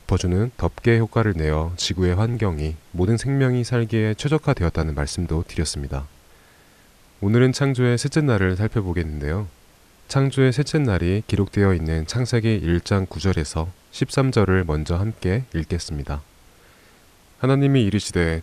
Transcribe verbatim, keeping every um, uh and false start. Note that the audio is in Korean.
버주는 덮개 효과를 내어 지구의 환경이 모든 생명이 살기에 최적화되었다는 말씀도 드렸습니다. 오늘은 창조의 셋째 날을 살펴보겠는데요. 창조의 셋째 날이 기록되어 있는 창세기 일 장 구 절에서 십삼 절을 먼저 함께 읽겠습니다. 하나님이 이르시되